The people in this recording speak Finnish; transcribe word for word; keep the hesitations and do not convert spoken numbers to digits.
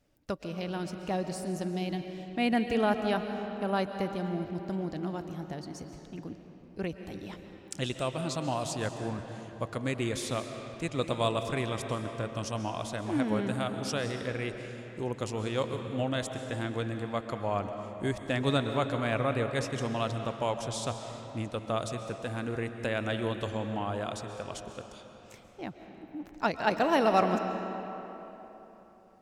Toki heillä on sitten käytössänsä meidän, meidän tilat ja, ja laitteet ja muut, mutta muuten ovat ihan täysin sitten niin kuin yrittäjiä. Eli tämä on vähän sama asia kuin vaikka mediassa tietyllä tavalla freelance-toimittajat on sama asema. He voi tehdä useihin eri julkaisuihin. Jo monesti tehdään kuitenkin vaikka vaan yhteen, kuten nyt vaikka meidän Radio Keski-Suomalaisen tapauksessa, niin tota, sitten tehdään yrittäjänä juontohommaa ja sitten laskutetaan. Joo, aika, aika lailla varmasti.